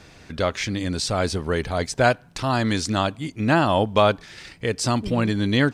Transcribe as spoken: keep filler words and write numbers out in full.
reduction in the size of rate hikes. That time is not now, but at some point in the near